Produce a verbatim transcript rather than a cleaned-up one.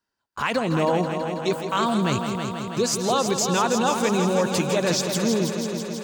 I don't know if I'll make it. This love, it's not enough anymore to get us through